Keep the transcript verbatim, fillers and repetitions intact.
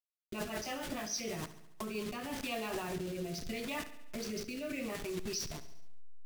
La fachada trasera, orientada hacia el alargue de la estrella, es de estilo renacentista.